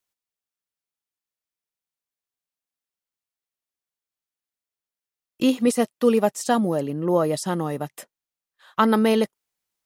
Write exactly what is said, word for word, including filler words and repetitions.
Ihmiset tulivat Samuelin luo ja sanoivat, anna meille